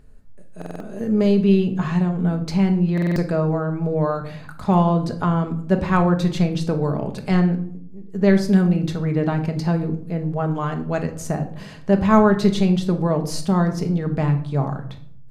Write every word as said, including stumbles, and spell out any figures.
uh, maybe, I don't know, ten years ago or more, called um, The Power to Change the World. And there's no need to read it. I can tell you in one line what it said. The power to change the world starts in your backyard.